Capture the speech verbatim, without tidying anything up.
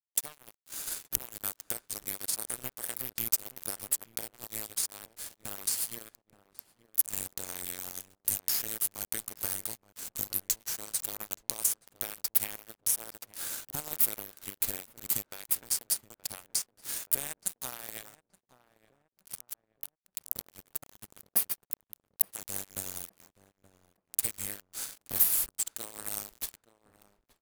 pulling up back on the other side. I remember every detail of that. Went from bed on the other side, and I was here, and I uh, had shaved my Bingo-Bangle, and did two shows down on a bus back to Canada, decided I like that old U K. We came back to some good times. Then I, uh, I then uh, came here. I first go around